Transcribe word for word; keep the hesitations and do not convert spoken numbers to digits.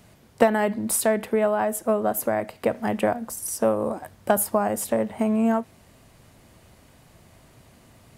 then I started to realize, oh, that's where I could get my drugs. So that's why I started hanging out.